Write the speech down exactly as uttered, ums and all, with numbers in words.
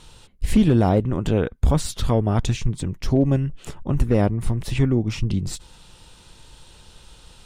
Viele leiden unter posttraumatischen Symptomen und werden vom psychologischen Dienst